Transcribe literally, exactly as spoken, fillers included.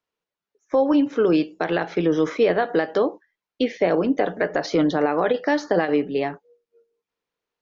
Fou influït per la filosofia de Plató i féu interpretacions al·legòriques de la Bíblia.